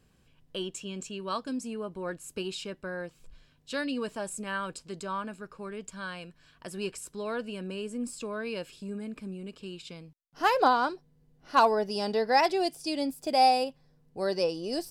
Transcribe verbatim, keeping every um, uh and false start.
A T and T welcomes you aboard Spaceship Earth. Journey with us now to the dawn of recorded time as we explore the amazing story of human communication. Hi, Mom. How were the undergraduate students today? Were they useful?